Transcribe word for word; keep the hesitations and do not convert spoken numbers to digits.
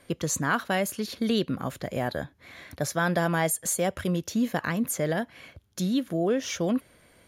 gibt es nachweislich Leben auf der Erde. Das waren damals sehr primitive Einzeller, die wohl schon